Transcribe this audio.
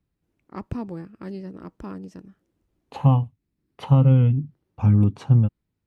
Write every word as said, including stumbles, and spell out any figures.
아파 뭐야? 아니잖아. 아파 아니잖아. 차, 차를 발로 차면